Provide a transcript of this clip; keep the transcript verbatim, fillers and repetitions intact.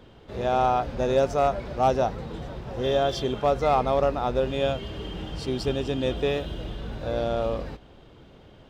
या दर्याचा राजा हे या शिल्पाचं अनावरण आदरणीय शिवसेनेचे नेते